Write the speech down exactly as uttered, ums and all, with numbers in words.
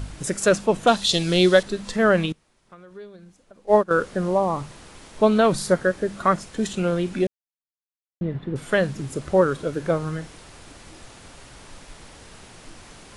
A successful faction may erect a tyranny on the ruins of order and law. Well, no succor could constitutionally be a to the friends and supporters of the government.